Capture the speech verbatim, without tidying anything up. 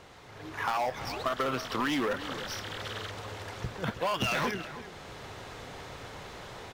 How? My brother's three reference. Well done.